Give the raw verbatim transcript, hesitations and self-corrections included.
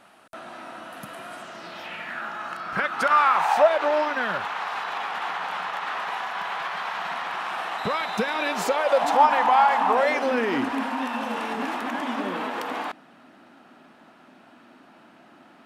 Picked off, Fred Warner. Brought down inside the twenty by Gradley.